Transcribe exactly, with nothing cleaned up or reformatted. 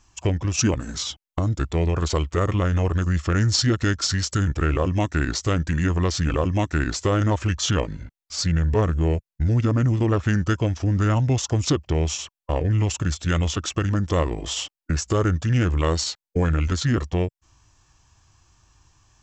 Conclusiones. Ante todo, resaltar la enorme diferencia que existe entre el alma que está en tinieblas y el alma que está en aflicción. Sin embargo, muy a menudo la gente confunde ambos conceptos, aun los cristianos experimentados. Estar en tinieblas, o en el desierto,